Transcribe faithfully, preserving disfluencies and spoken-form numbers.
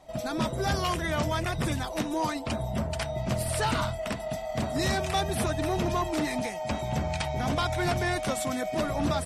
Na ma play laundry and one nothing na umoy. Sir, yemba mi so di mungu mamu yenge. Ngamba pele beto so ne polo umba